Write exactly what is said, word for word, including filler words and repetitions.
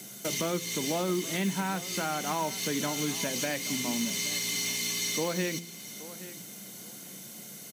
both the low and high side off so you don't lose that vacuum on it. Go ahead.